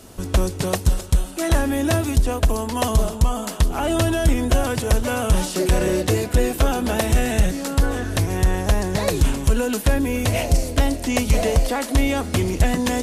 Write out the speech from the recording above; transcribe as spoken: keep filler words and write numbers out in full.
Girl, I'm in love with your mama. I wanna indulge your love. She got a day play for my head. Ololufemi, plenty, you they charge me up, give me energy.